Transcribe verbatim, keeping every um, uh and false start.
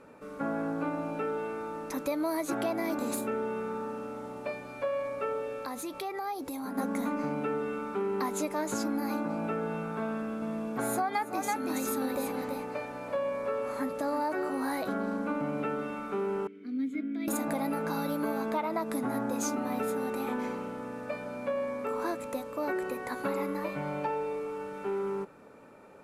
とても味気ないです。味気ないではなく、味がしない。そうなってしまいそうで、本当は怖い。甘酸っぱい桜の香りもわからなくなってしまいそうで、怖くて怖くてたまらない。